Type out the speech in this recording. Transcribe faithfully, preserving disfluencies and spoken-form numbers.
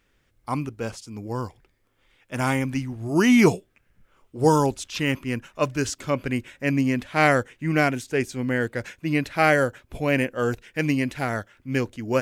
I'm the best in the world. And I am the real world's champion of this company and the entire United States of America, the entire planet Earth, and the entire Milky Way.